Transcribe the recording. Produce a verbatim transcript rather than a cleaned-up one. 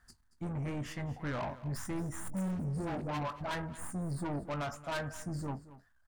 in Haitian Creole. You say ciseaux one more time, ciseaux, understand ciseaux.